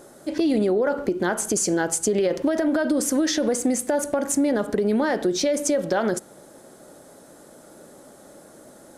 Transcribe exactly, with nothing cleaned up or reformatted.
и юниорок пятнадцати-семнадцати лет. В этом году свыше восьмисот спортсменов принимают участие в данных